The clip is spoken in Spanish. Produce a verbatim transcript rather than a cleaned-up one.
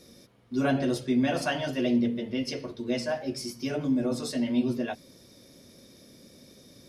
Durante los primeros años de la independencia portuguesa existieron numerosos enemigos de la